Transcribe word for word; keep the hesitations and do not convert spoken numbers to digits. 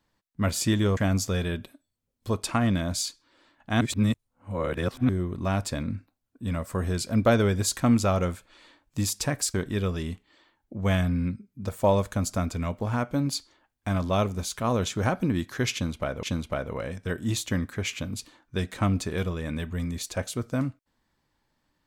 Marsilio translated Plotinus and to Latin, you know, for his, and by the way, this comes out of these texts of Italy when the fall of Constantinople happens, and a lot of the scholars, who happen to be Christians, by the, Christians, by the way, they're Eastern Christians, they come to Italy and they bring these texts with them.